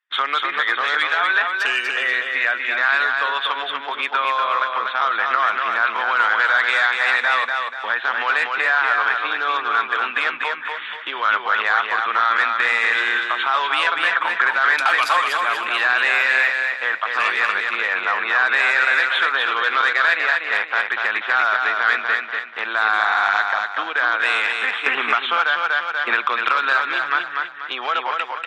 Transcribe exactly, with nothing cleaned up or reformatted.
Son noticias que son evitables, sí, eh, si al final todos somos un poquito responsables, ¿no? Al final, pues bueno, es verdad que ha generado pues esas molestias a los vecinos durante un tiempo, y bueno, pues ya afortunadamente el pasado viernes, concretamente, la unidad de... El pasado viernes, sí, en la unidad de Redexo del Gobierno de Canarias, que está especializada precisamente en la captura de especies invasoras y en el control de las mismas, y bueno, pues